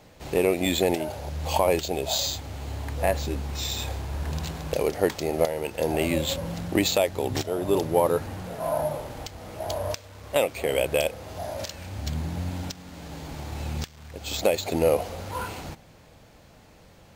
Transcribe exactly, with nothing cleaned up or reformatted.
They don't use any poisonous acids that would hurt the environment, and they use recycled, very little water. I don't care about that. It's just nice to know.